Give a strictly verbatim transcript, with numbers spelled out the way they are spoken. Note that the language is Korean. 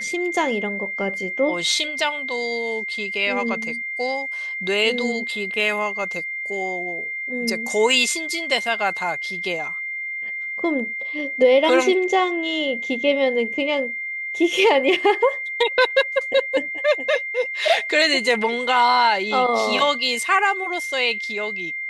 심장 이런 것까지도? 어, 심장도 기계화가 음, 됐고, 뇌도 음, 기계화가 됐고, 이제 음. 거의 신진대사가 다 기계야. 그럼 뇌랑 그럼 심장이 기계면은 그냥 기계 아니야? 그래도 이제 뭔가 이 어, 기억이 사람으로서의 기억이